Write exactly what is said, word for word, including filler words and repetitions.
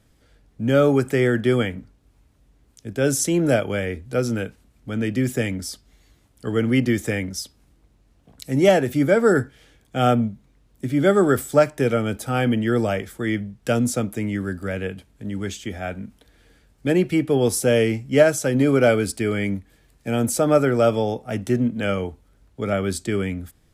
know what they are doing. It does seem that way, doesn't it, when they do things or when we do things. And yet, if you've ever um, if you've ever reflected on a time in your life where you've done something you regretted and you wished you hadn't, many people will say, yes, I knew what I was doing, and on some other level, I didn't know what I was doing.